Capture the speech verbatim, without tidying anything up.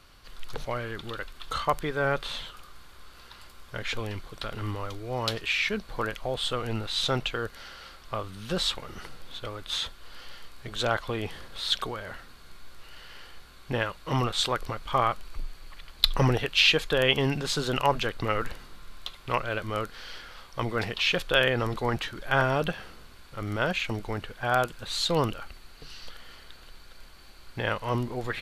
If I were to copy that, actually, and put that in my Y, it should put it also in the center of this one. So it's exactly square. Now, I'm going to select my pot. I'm going to hit Shift A, and this is in object mode, not edit mode. I'm going to hit Shift A, and I'm going to add a mesh. I'm going to add a cylinder. Now, I'm over here.